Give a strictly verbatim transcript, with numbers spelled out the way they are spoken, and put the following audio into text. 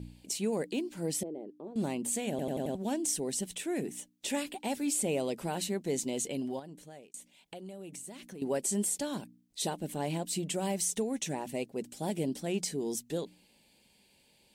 It's your in-person and online sale, one source of truth. Track every sale across your business in one place and know exactly what's in stock. Shopify helps you drive store traffic with plug-and-play tools built